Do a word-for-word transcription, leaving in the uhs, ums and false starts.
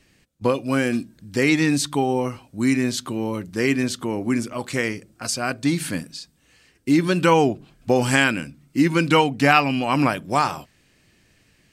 But when they didn't score, we didn't score, they didn't score, we didn't. Okay, I said our defense. Even though Bohannon, even though Gallimore, I'm like, wow.